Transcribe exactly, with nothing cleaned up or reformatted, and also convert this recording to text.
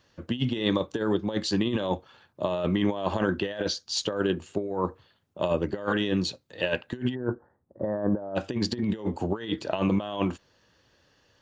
B game up there with Mike Zunino. Uh, meanwhile, Hunter Gaddis started for uh, the Guardians at Goodyear, and uh, things didn't go great on the mound.